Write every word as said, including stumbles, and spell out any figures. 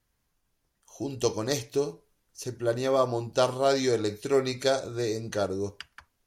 Junto con esto, se planeaba montar radio electrónica de encargo.